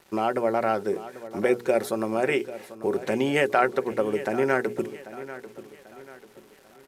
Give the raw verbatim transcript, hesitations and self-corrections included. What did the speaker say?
நாடு வளராது. அம்பேத்கர் சொன்ன மாதிரி ஒரு தனியே தாழ்த்தப்பட்ட ஒரு தனி நாடு